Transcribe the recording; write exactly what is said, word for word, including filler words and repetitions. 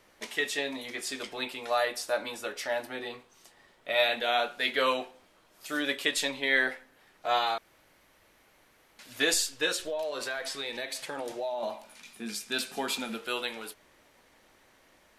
the kitchen. You can see the blinking lights. That means they're transmitting. And uh, they go through the kitchen here. Uh, this this wall is actually an external wall. Is this portion of the building was